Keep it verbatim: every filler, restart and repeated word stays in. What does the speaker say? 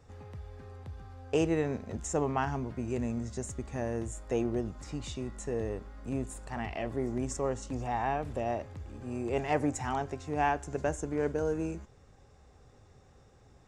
aided in some of my humble beginnings just because they really teach you to use kind of every resource you have that you, and every talent that you have to the best of your ability.